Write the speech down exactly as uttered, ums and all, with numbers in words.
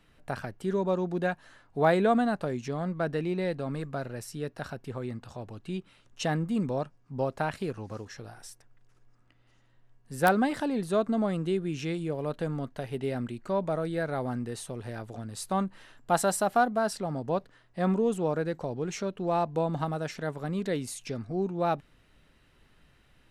تخطی روبرو بوده و اعلام نتایج آن به دلیل ادامه بررسی تخطی‌های انتخاباتی چندین بار با تأخیر روبرو شده است. زلمه خلیلزاد، نماینده ویژه ایالات متحده امریکا برای روند صلح افغانستان، پس از سفر به اسلام آباد امروز وارد کابل شد و با محمد اشرف غنی رئیس جمهور و